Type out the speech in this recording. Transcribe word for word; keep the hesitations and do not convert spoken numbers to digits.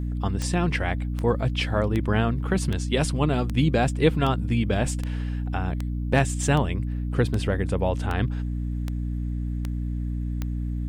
on the soundtrack for A Charlie Brown Christmas. Yes, one of the best, if not the best, uh, best-selling Christmas records of all time.